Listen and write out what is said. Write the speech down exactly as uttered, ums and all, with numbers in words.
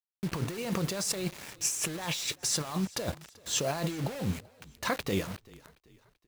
på d n punkt se slash svante så är det igång. Tack Dejan!